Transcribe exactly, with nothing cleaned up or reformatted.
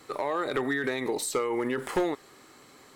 are at a weird angle, so when you're pulling,